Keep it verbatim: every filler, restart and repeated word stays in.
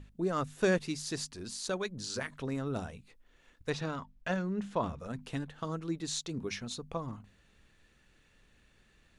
We are thirty sisters so exactly alike that our own father cannot hardly distinguish us apart.